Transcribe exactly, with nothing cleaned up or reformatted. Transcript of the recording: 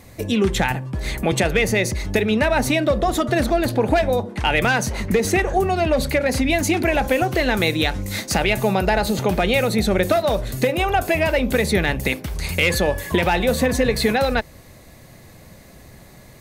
y luchar. Muchas veces terminaba haciendo dos o tres goles por juego, además de ser uno de los que recibían siempre la pelota en la media. Sabía comandar a sus compañeros y sobre todo tenía una pegada impresionante. Eso le valió ser seleccionado nacional